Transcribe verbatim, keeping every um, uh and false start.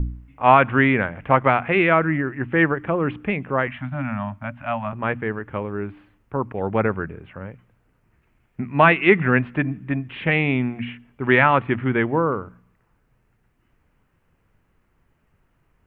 Audrey, and I talk about, hey, Audrey, your, your favorite color is pink, right? She goes, no, no, no, that's Ella. My favorite color is purple, or whatever it is, right? My ignorance didn't didn't change the reality of who they were.